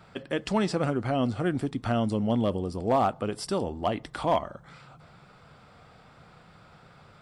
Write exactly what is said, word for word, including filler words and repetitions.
At, at twenty-seven hundred pounds, one hundred fifty pounds on one level is a lot, but it's still a light car.